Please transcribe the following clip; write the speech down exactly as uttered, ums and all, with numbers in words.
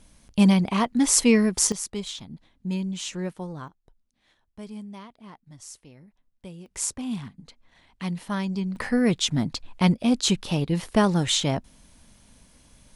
In an atmosphere of suspicion, men shrivel up. But in that atmosphere, they expand and find encouragement and educative fellowship.